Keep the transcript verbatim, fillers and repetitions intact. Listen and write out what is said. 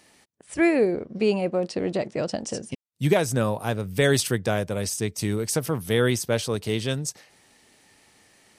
through being able to reject the alternatives. You guys know I have a very strict diet that I stick to, except for very special occasions.